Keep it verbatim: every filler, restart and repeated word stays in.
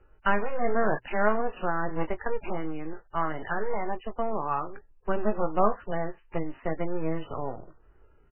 I remember a perilous ride with a companion on an unmanageable log when we were both less than seven years old.